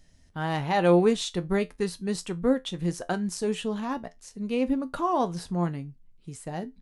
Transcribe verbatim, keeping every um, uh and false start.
I had a wish to break this Mister Birch of his unsocial habits, and gave him a call this morning," he said.